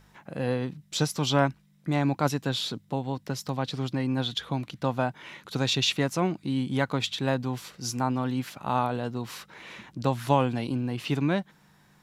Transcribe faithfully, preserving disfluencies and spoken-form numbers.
Przez to, że miałem okazję też potestować różne inne rzeczy HomeKitowe, które się świecą i jakość LEDów z Nanolive, a LEDów dowolnej innej firmy